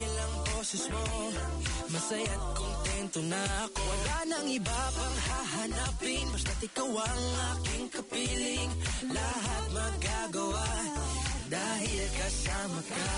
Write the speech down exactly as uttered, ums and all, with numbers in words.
Ilang boses mo, masaya't kontento na ako. Wala nang iba pang hahanapin, basta't ikaw ang aking kapiling. Lahat magagawa dahil kasama ka.